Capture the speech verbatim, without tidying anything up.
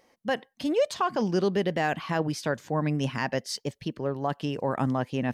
But can you talk a little bit about how we start forming the habits if people are lucky or unlucky enough